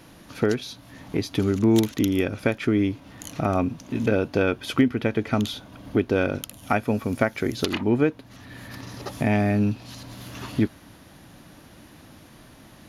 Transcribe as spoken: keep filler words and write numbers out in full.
first is to remove the uh, factory. Um, the the screen protector comes with the iPhone from factory, so remove it, and you